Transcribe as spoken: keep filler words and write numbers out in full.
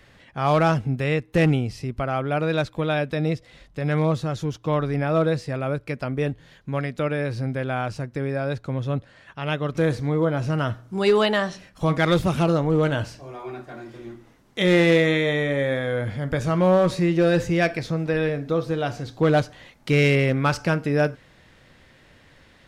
Ahora de tenis, y para hablar de la escuela de tenis tenemos a sus coordinadores y a la vez que también monitores de las actividades, como son Ana Cortés. Muy buenas, Ana. Muy buenas. Juan Carlos Fajardo, muy buenas. Hola, buenas tardes, Antonio. Eh, empezamos y yo decía que son de dos de las escuelas que más cantidad